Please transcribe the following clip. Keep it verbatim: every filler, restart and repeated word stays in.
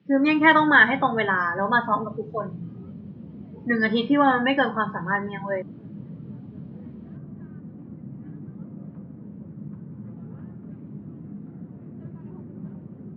คือเมี่ยงแค่ต้องมาให้ตรงเวลาแล้วมาซ้อมกับทุกคนหนึ่งอาทิตย์พี่ว่ามันไม่เกินความสามารถเมี่ยงเลย